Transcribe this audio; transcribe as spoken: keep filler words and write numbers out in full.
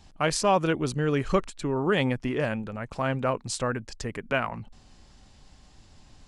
I saw that it was merely hooked to a ring at the end, and I climbed out and started to take it down.